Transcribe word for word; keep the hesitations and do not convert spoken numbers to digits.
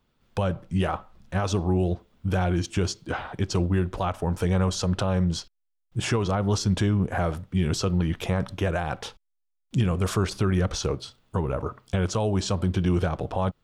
But yeah, as a rule, that is just, it's a weird platform thing. I know sometimes the shows I've listened to have, you know, suddenly you can't get at, you know, their first thirty episodes or whatever. And it's always something to do with Apple Pod.